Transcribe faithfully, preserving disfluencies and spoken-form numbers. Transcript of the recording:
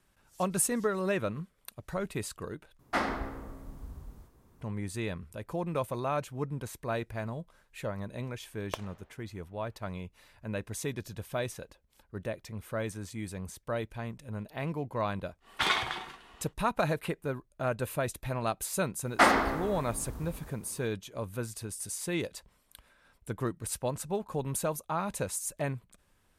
On December eleventh, a protest group museum. They cordoned off a large wooden display panel showing an English version of the Treaty of Waitangi, and they proceeded to deface it, redacting phrases using spray paint and an angle grinder. Te Papa have kept the uh, defaced panel up since, and it's drawn a significant surge of visitors to see it. The group responsible call themselves artists, and